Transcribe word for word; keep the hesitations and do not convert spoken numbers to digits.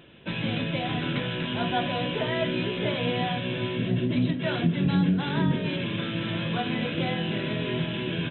About the words you say, pictures going through my mind. Wonder if